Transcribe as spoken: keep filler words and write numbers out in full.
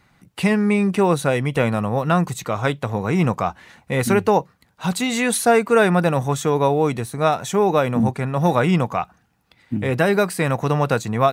県民共済みたいなのを何口か入った方がいいのか、えー、それとはちじゅっさいくらいまでの保障が多いですが生涯の保険の方がいいのか、うんえー、大学生の子どもたちには